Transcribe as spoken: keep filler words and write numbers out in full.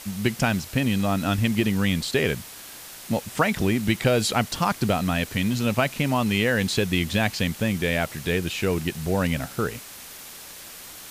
Big Time's opinion on, on him getting reinstated. Well, frankly, because I've talked about my opinions, and if I came on the air and said the exact same thing day after day, the show would get boring in a hurry.